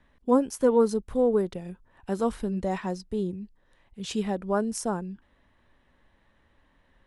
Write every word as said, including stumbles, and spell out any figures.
Once there was a poor widow, as often there has been, and she had one son.